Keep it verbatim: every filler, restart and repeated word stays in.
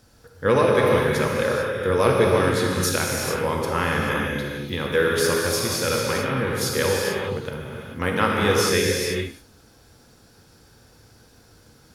There are a lot of Bitcoiners out there. There are a lot of Bitcoiners who've been stacking for a long time, and you know their self-custody setup might not have scaled with them. It might not be as safe.